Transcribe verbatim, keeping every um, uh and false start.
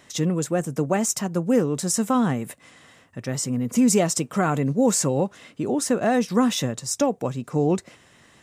The question was whether the West had the will to survive. Addressing an enthusiastic crowd in Warsaw, he also urged Russia to stop what he called